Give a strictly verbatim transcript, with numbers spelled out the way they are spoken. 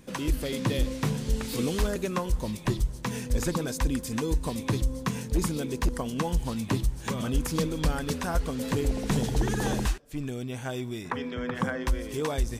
If I there, for long way non compete. A second a street no compete. Reason that they keep on one hundred. Man eating yellow man it talk on trade. Fino on your highway. Fino on your highway. Here why is it?